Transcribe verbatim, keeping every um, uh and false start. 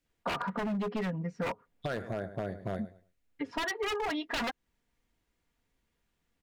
が確認できるんですよ。はいはいはいはい。で、それでもいいかな。